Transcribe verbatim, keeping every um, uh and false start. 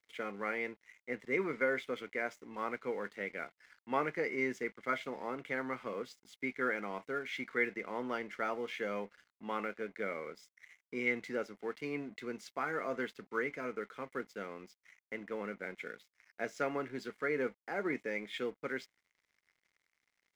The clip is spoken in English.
John Ryan, and today we have a very special guest, Monica Ortega. Monica is a professional on-camera host, speaker, and author. She created the online travel show Monica Goes in two thousand fourteen to inspire others to break out of their comfort zones and go on adventures. As someone who's afraid of everything, she'll put her